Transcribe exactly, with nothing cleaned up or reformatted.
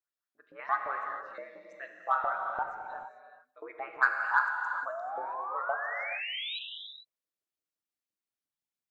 The piano boys have tuned, said Clara and Passenger, but we may have to ask someone to move for us.